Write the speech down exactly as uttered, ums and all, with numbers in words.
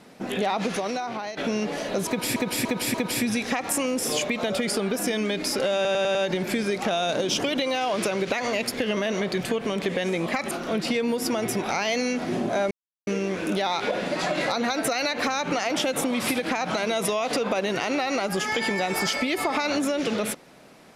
Ja, Besonderheiten. Also es gibt, gibt, gibt, gibt Physikatzen, es spielt natürlich so ein bisschen mit äh, dem Physiker Schrödinger und seinem Gedankenexperiment mit den toten und lebendigen Katzen. Und hier muss man zum einen ähm, ja, anhand seiner Karten einschätzen, wie viele Karten einer Sorte bei den anderen, also sprich im ganzen Spiel vorhanden sind. Und das